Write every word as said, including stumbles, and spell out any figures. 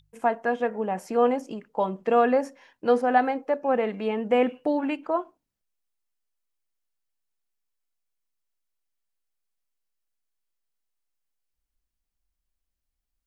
faltas regulaciones y controles, no solamente por el bien del público,